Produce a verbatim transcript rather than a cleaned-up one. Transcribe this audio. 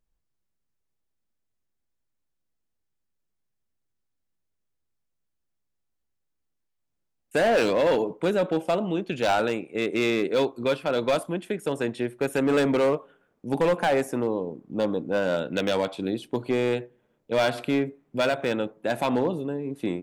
Sério? Oh, pois é, o povo fala muito de Alien. E, e eu gosto de falar, eu gosto muito de ficção científica. Você me lembrou. Vou colocar esse no, na, na, na minha watchlist, porque eu acho que vale a pena. É famoso, né? Enfim.